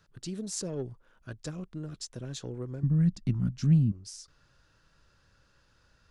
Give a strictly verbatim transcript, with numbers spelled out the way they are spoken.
But even so, I doubt not that I shall remember it in my dreams.